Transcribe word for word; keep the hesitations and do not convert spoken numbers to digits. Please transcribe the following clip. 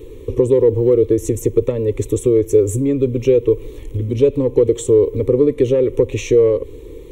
прозоро обговорювати всі всі питання, які стосуються змін до бюджету, до бюджетного кодексу. На превеликий жаль, поки що